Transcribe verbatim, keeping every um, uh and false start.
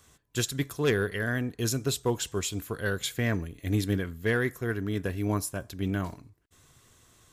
Just to be clear, Aaron isn't the spokesperson for Eric's family, and he's made it very clear to me that he wants that to be known.